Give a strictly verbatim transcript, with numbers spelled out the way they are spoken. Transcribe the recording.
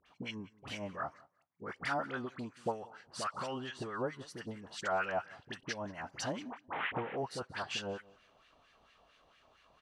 in Canberra. We're currently looking for psychologists who are registered in Australia to join our team, who are also passionate